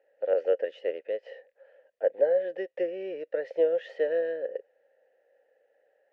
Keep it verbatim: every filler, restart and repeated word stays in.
Раз, два, три, четыре, пять. Однажды ты проснешься